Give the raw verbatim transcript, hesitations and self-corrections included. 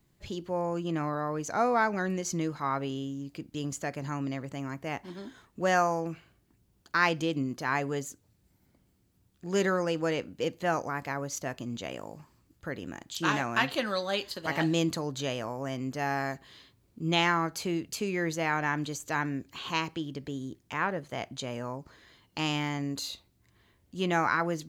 People, you know, are always, oh, I learned this new hobby, being stuck at home and everything like that. Mm-hmm. Well, I didn't. I was literally what it, it felt like I was stuck in jail, pretty much. You I, know, I can relate to that. Like a mental jail. And uh, now, two two years out, I'm just, I'm happy to be out of that jail. And, you know, I was